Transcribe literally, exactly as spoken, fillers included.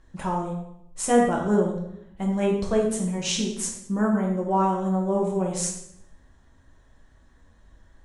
Collie said but little, and laid plates in her sheets, murmuring the while in a low voice,